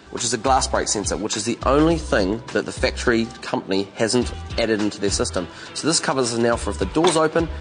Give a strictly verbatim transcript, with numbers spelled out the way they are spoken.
which is a glass break sensor, which is the only thing that the factory company hasn't added into their system. So this covers us now for if the door's open,